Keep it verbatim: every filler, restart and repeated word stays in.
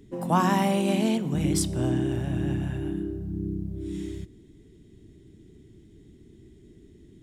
Quiet whisper.